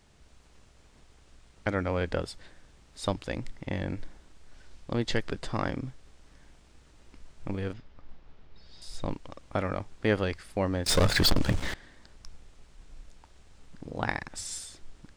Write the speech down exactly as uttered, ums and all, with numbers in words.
I don't know what it does. Something. And let me check the time. And we have some, I don't know. We have like four minutes left or something. Lass.